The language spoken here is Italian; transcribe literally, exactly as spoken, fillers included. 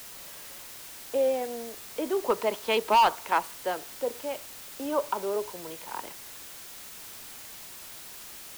E, e dunque perché i podcast? Perché io adoro comunicare.